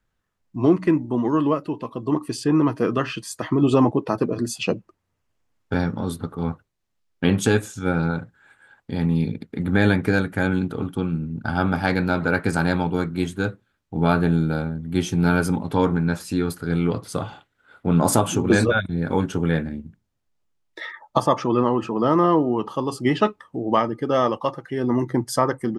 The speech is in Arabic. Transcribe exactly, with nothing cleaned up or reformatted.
ممكن بمرور الوقت وتقدمك في السن ما تقدرش تستحمله زي ما كنت هتبقى لسه شاب. فاهم قصدك اه. يعني انت شايف آه، يعني اجمالا كده الكلام اللي انت قلته ان اهم حاجه ان انا ابدا اركز عليها موضوع الجيش ده، وبعد ال- الجيش ان انا لازم اطور من نفسي واستغل الوقت صح، وان اصعب شغلانه بالظبط. هي اول شغلانه يعني. اصعب شغلانه اول شغلانه، وتخلص جيشك، وبعد كده علاقاتك هي اللي ممكن تساعدك في